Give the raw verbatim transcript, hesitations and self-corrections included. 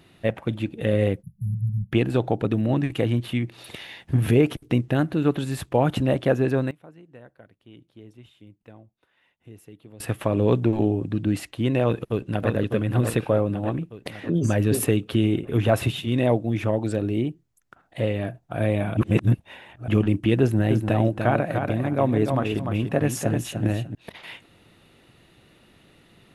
época de é, Olimpíadas ou Copa do Mundo, e que a gente vê que tem tantos outros esportes, né, que às vezes eu nem fazia ideia, cara, que, que existia. Então, esse aí que você falou do, do, do esqui, né? eu- eu- na verdade, eu também não sei qual é o nome, mas eu Isso. sei que eu já assisti, né, alguns jogos ali, é, é, de Olimpíadas, né? Então, cara, é bem legal mesmo, achei bem interessante, né?